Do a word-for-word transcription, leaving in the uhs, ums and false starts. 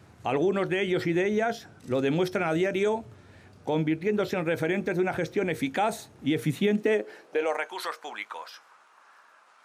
Algunos de ellos y de ellas lo demuestran a diario, convirtiéndose en referentes de una gestión eficaz y eficiente de los recursos públicos.